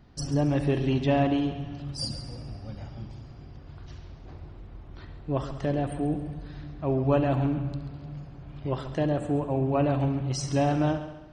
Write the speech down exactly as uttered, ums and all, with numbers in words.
أسلم في الرجال واختلفوا أولهم واختلفوا أولهم إسلاما